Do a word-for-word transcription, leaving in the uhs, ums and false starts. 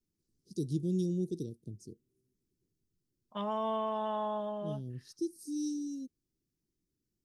ちょっと疑問に思うことがあったんですよ。ああ。一つ